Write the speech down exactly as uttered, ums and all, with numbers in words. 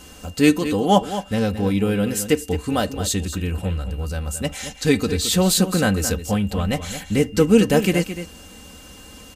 ということを、なんかこういろいろね、ステップを踏まえて教えてくれる本なんでございますね。ということで、小食なんですよ、ポイントはね。レッドブルだけで